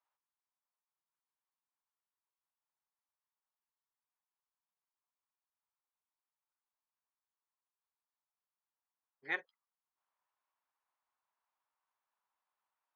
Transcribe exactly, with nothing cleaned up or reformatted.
غير